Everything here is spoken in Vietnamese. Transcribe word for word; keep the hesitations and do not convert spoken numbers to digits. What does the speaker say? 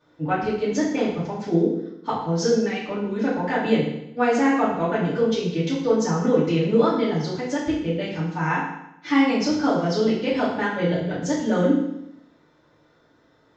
Có thiên nhiên rất đẹp và phong phú. Họ có rừng này, có núi và có cả biển. Ngoài ra còn có cả những công trình kiến trúc tôn giáo nổi tiếng nữa, nên là du khách rất thích đến đây khám phá. Hai ngành xuất khẩu và du lịch kết hợp mang về lợi nhuận rất lớn.